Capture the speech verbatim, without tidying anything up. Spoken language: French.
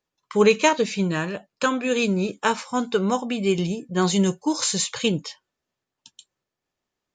Pour les quarts de finale, Tamburini affronte Morbidelli dans une course sprint.